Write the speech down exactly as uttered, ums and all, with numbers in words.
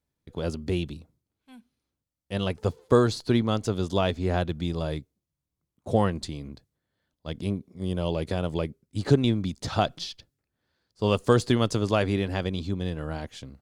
like, as a baby. Hmm. And like the first three months of his life, he had to be like quarantined. Like, in, you know, like kind of like he couldn't even be touched. So the first three months of his life, he didn't have any human interaction.